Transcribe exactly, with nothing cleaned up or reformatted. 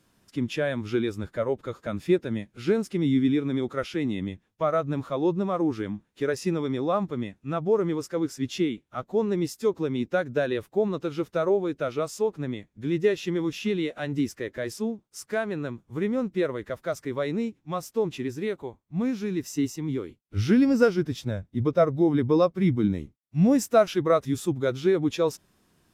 чаем в железных коробках, конфетами, женскими ювелирными украшениями, парадным холодным оружием, керосиновыми лампами, наборами восковых свечей, оконными стеклами и так далее. В комнатах же второго этажа с окнами, глядящими в ущелье Андийское Кайсу, с каменным, времен Первой Кавказской войны, мостом через реку, мы жили всей семьей. Жили мы зажиточно, ибо торговля была прибыльной. Мой старший брат Юсуп Гаджи обучался